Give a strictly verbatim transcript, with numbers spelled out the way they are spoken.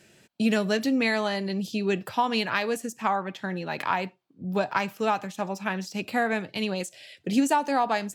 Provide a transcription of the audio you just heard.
you know, lived in Maryland, and he would call me and I was his power of attorney. Like I, what I flew out there several times to take care of him anyways, but he was out there all by himself.